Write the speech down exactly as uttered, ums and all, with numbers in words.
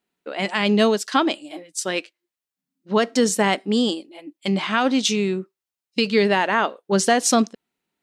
and I know it's coming. And it's like, what does that mean? And and how did you figure that out? Was that something